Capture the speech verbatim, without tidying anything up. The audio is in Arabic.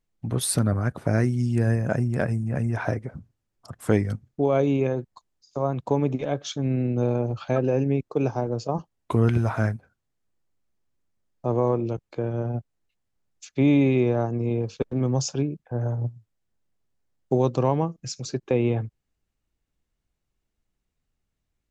بص انا معاك في اي اي اي اي حاجه حرفيا. وأي، سواء كوميدي أكشن آه، خيال علمي، كل حاجة صح؟ كل حاجه. طب أقول لك آه، في يعني فيلم مصري آه، هو دراما اسمه ست أيام.